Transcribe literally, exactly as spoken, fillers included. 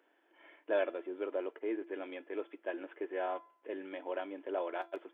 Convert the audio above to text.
La verdad sí es verdad lo que dices, el ambiente del hospital no es que sea el mejor ambiente laboral, pues